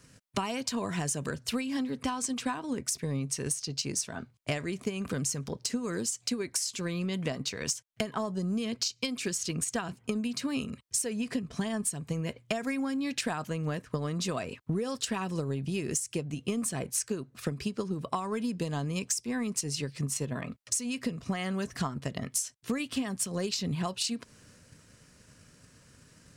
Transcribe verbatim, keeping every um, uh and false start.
Viator has over three hundred thousand travel experiences to choose from. Everything from simple tours to extreme adventures and all the niche, interesting stuff in between. So you can plan something that everyone you're traveling with will enjoy. Real traveler reviews give the inside scoop from people who've already been on the experiences you're considering. So you can plan with confidence. Free cancellation helps you